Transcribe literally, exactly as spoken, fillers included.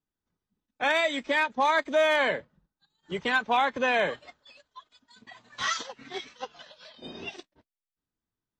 Hey, you can't park there! You can't park there!